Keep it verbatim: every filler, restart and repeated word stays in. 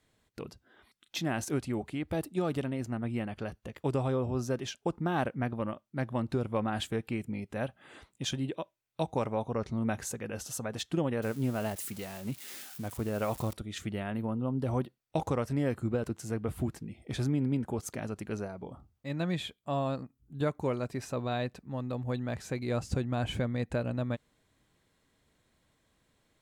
Csinálsz öt jó képet, jaj, gyere, nézd már, meg ilyenek lettek. Odahajol hozzád, és ott már megvan, megvan törve a másfél-két méter, és hogy így akarva akaratlanul megszeged ezt a szabályt, és tudom, hogy erre nyilván lehet figyelni, meg hogy erre akartok is figyelni, gondolom, de hogy akarat nélkül bele tudsz ezekbe futni, és ez mind-mind kockázat igazából. Én nem is a gyakorlati szabályt mondom, hogy megszegi azt, hogy másfél méterre nem megy.